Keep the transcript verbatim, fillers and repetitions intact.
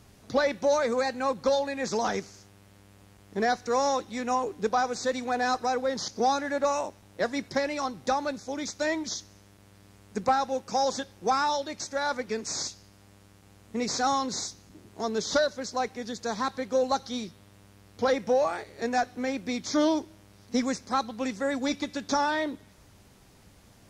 playboy who had no gold in his life. And after all, you know, the Bible said he went out right away and squandered it all. Every penny on dumb and foolish things. The Bible calls it wild extravagance. And he sounds on the surface like he's just a happy-go-lucky playboy. And that may be true. He was probably very weak at the time.